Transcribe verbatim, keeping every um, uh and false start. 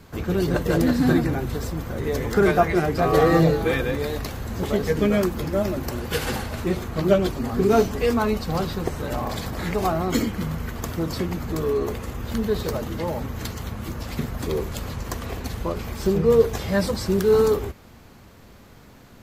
그런 답변을 드리진 않겠습니다. 예, 그런 답변을 하자면 네, 네. 혹시 대통령 건강은 어땠어요? 예, 건강은 좀 건강 꽤 많이 좋아하셨어요. 그동안 그 저기 그 힘드셔가지고 그 뭐 선거 계속 선거